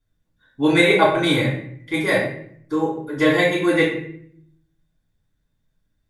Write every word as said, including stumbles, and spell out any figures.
वो मेरी अपनी है। ठीक है। तो जगह की कोई दिक-